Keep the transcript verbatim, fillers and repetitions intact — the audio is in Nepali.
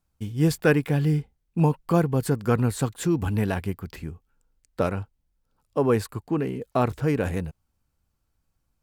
यस तरिकाले म कर बचत गर्न सक्छु भन्ने लागेको थियो, तर अब यसको कुनै अर्थै रहेन।